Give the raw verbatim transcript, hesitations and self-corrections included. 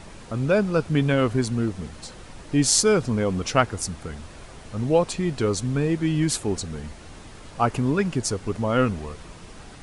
and then let me know of his movement. He's certainly on the track of something, and what he does may be useful to me. I can link it up with my own work.